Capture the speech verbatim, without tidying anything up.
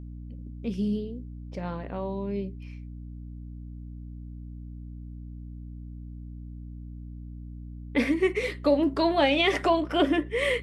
Ý, trời ơi. Cũng cũng ấy nhá, cũng cứ